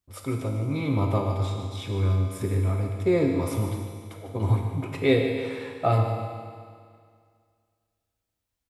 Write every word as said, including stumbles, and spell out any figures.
作るために、また私の父親に連れられて、まあ、そのところので、あ